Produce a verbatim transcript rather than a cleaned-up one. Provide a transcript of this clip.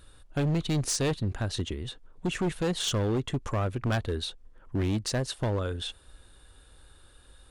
omitting certain passages which refer solely to private matters, reads as follows.